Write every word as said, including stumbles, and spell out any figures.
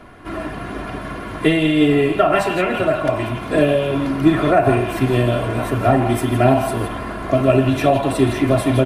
E, no, nasce veramente da Covid. Eh, vi ricordate il fine a febbraio, inizio di marzo, quando alle diciotto si usciva sui